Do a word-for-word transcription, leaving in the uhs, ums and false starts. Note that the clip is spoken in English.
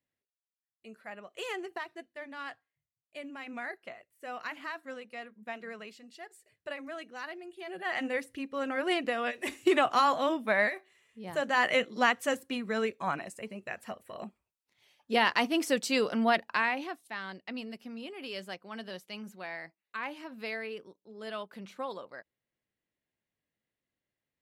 incredible. And the fact that they're not in my market. So I have really good vendor relationships, but I'm really glad I'm in Canada and there's people in Orlando and, you know, all over. Yeah. So that it lets us be really honest. I think that's helpful. Yeah, I think so too. And what I have found, I mean, the community is like one of those things where I have very little control over.